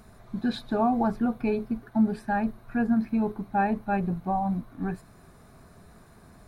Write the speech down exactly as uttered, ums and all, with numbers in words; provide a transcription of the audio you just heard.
The store was located on the site presently occupied by the Barn Restaurant.